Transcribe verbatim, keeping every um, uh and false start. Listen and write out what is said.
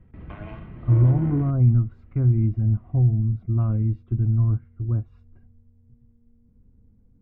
A long line of skerries and holms lies to the north-west.